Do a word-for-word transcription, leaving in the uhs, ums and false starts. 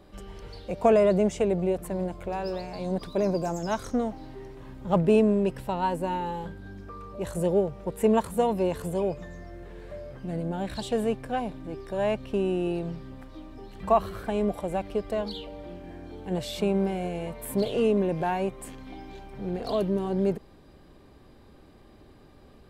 כל הילדים שלי בלי יוצא מן הכלל היו מטופלים וגם אנחנו. רבים מכפר עזה יחזרו, רוצים לחזור ויחזרו. ואני מעריכה שזה יקרה. זה יקרה כי כוח החיים הוא חזק יותר. אנשים צמאים לבית מאוד מאוד מתגדל.